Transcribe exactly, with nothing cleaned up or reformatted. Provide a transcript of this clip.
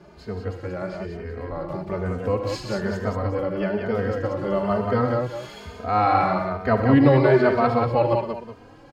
si en castellà si la completem tots, d'aquesta bandera bianca, d'aquesta bandera blanca, que avui no uneix a pas el port de